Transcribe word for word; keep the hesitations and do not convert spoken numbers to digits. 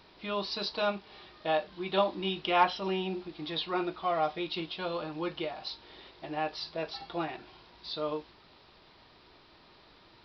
fuel system, that we don't need gasoline. We can just run the car off H H O and wood gas, and that's that's the plan. So